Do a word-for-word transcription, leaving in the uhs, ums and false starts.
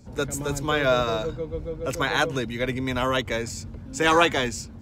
That's Come that's on, my uh go, go, go, go, go, that's my ad lib. You gotta give me an all right, guys. Say all right, guys.